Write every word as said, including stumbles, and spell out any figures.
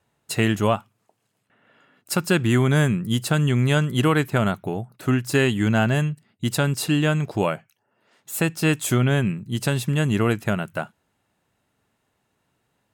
제일 좋아. 첫째 미우는 이천육 년 일월에 태어났고 둘째 유나는 이천칠 년 구월, 셋째 주는 이천십 년 일월에 태어났다.